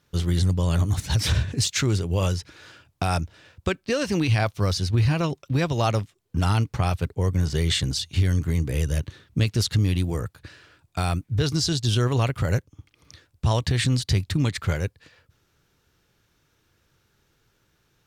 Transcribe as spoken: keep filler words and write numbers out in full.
was reasonable. I don't know if that's as true as it was. Um, but the other thing we have for us is we had a we have a lot of nonprofit organizations here in Green Bay that make this community work. Um, businesses deserve a lot of credit. Politicians take too much credit.